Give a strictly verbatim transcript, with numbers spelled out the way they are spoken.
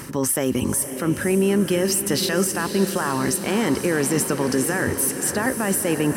Savings. From premium gifts to show-stopping flowers and irresistible desserts, start by saving